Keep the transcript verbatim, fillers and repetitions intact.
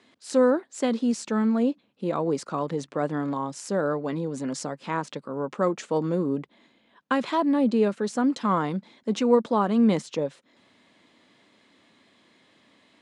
"Sir," said he sternly. He always called his brother-in-law "sir" when he was in a sarcastic or reproachful mood. "I've had an idea for some time that you were plotting mischief."